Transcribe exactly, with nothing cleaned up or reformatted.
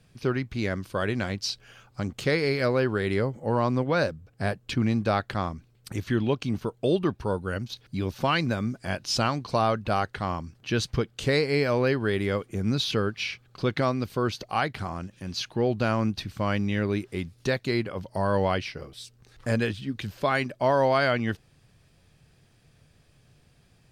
thirty p.m. Friday nights on K A L A Radio or on the web at tune in dot com. If you're looking for older programs, you'll find them at soundcloud dot com. Just put K A L A Radio in the search, click on the first icon, and scroll down to find nearly a decade of R O I shows. And as you can find R O I on your